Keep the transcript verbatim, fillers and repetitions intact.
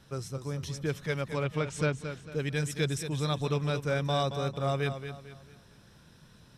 S takovým příspěvkem jako reflexe té vídeňské diskuze na podobné téma, to je právě